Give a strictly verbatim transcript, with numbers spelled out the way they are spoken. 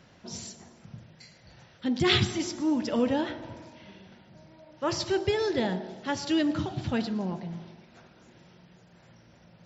Und das ist gut, oder? Was für Bilder hast du im Kopf heute Morgen?